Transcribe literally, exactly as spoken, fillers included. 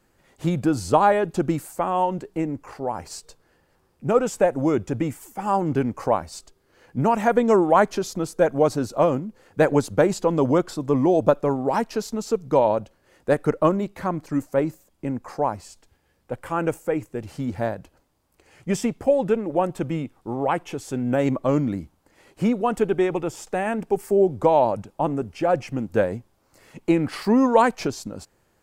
He desired to be found in Christ. Notice that word, to be found in Christ. Not having a righteousness that was his own, that was based on the works of the law, but the righteousness of God that could only come through faith in Christ, the kind of faith that he had. You see, Paul didn't want to be righteous in name only. He wanted to be able to stand before God on the judgment day in true righteousness,